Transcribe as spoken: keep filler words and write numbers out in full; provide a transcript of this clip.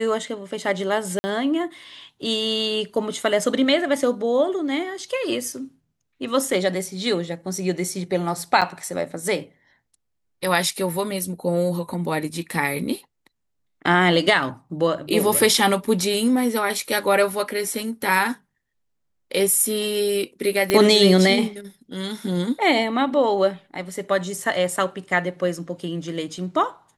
eu acho que eu vou fechar de lasanha. E, como eu te falei, a sobremesa vai ser o bolo, né? Acho que é isso. E você, já decidiu? Já conseguiu decidir pelo nosso papo o que você vai fazer? Eu acho que eu vou mesmo com o rocambole de carne. Ah, legal. Boa, E vou boa. fechar no pudim, mas eu acho que agora eu vou acrescentar esse O brigadeiro de ninho, leite né? ninho. Uhum. É, uma boa. Aí você pode sa- é, salpicar depois um pouquinho de leite em pó.